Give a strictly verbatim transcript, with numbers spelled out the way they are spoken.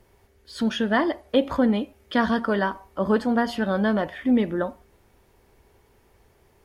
Son cheval, éperonné, caracola, retomba sur un homme à plumet blanc.